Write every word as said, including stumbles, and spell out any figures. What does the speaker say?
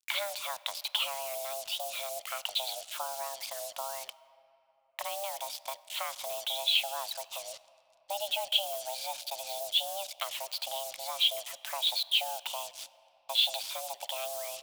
Count helped us to carry our nineteen hand packages and four rogues on board. But I noticed that, fascinated as she was with him, Lady Georgina resisted his ingenious efforts to gain possession of her precious jewel case as she descended the gangway.